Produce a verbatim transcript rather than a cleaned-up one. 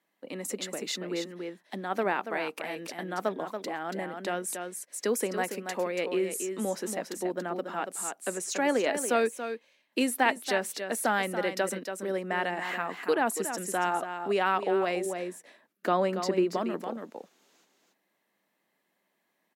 in a situation, in a situation with, with another outbreak, outbreak and, and another lockdown, lockdown and it does, and it does still seem still like seem Victoria, Victoria is, is more susceptible, more susceptible than other parts, other parts of Australia. Of Australia. So, so is that, is that just, just a sign that it doesn't, that it doesn't really matter, matter how, how good our systems, our systems are, we are, we are always, always going, going to be vulnerable? To be vulnerable.